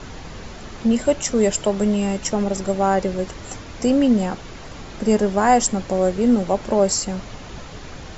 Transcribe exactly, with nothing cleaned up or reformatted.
Не хочу я, чтобы ни о чем разговаривать. Ты меня прерываешь наполовину в вопросе.